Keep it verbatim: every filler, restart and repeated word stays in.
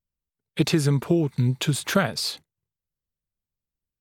It is important to stress